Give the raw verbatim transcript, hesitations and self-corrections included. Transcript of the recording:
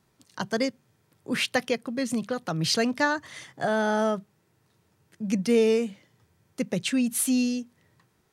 A tady už tak jakoby vznikla ta myšlenka, kdy ty pečující